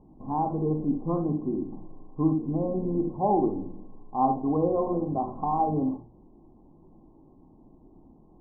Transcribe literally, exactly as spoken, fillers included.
inhabiteth eternity, whose name is holy. I dwell in the high and